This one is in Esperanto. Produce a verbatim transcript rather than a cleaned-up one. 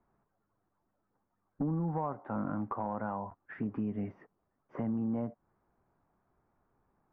Unu vorton ankoraŭ, ŝi diris, se mi ne